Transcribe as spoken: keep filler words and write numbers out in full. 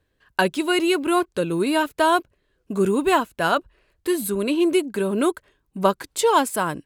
اکہ ؤریہ برٛونٛہہ طلوع آفتاب، غروب آفتاب تہٕ زوٗنہِ ہٕنٛدِ گرہنُک وقت چھُ آسان۔